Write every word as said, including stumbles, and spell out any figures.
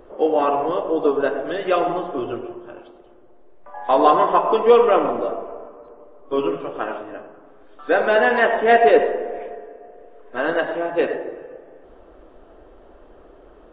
o varımı, o dövlətimi yalnız özüm üçün xərcləyirəm. Allahın haqqını görmürəm bunda. Özüm üçün xərcləyirəm. Və mənə nəsihət et. Mənə nəsihət et.